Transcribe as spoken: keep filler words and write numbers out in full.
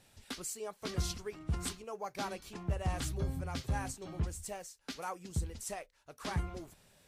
But see, I'm from the street, so you know I gotta keep that ass moving. I passed numerous tests without using the tech, a crack move.